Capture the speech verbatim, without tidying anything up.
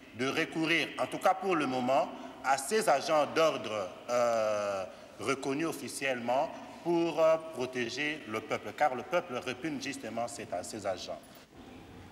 de recourir, en tout cas pour le moment, à ces agents d'ordre euh, reconnus officiellement pour euh, protéger le peuple, car le peuple répugne justement ces, ces agents.